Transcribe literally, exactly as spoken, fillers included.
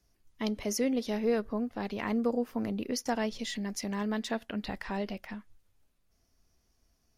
Ein persönlicher Höhepunkt war die Einberufung in die österreichische Nationalmannschaft unter Karl Decker.